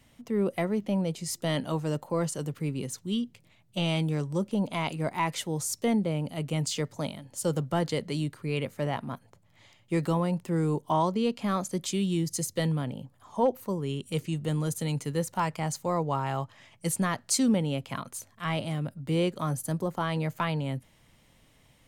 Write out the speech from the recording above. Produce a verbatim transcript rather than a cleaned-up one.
through everything that you spent over the course of the previous week, and you're looking at your actual spending against your plan, so the budget that you created for that month. You're going through all the accounts that you use to spend money. Hopefully, if you've been listening to this podcast for a while, it's not too many accounts. I am big on simplifying your finance.